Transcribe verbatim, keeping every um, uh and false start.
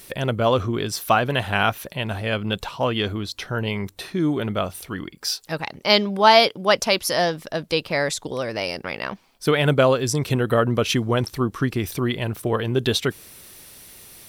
Annabella, who is five and a half, and I have Natalia, who is turning two in about three weeks. Okay. And what what types of, of daycare or school are they in right now? So Annabella is in kindergarten, but she went through pre-K three and four in the district.